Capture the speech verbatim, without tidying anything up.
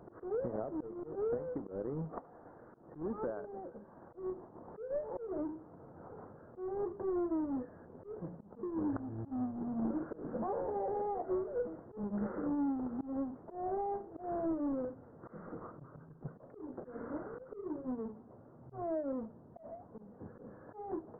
Yeah, I'll take it. Thank you, buddy. Who is that?